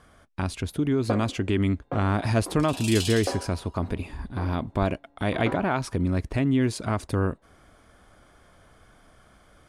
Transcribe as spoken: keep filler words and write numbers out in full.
Astra Studios and Astra Gaming uh, has turned out to be a very successful company. Uh, but I, I gotta ask, I mean, like ten years after